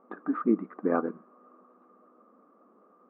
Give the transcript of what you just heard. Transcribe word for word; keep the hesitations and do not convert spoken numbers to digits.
befriedigt werden.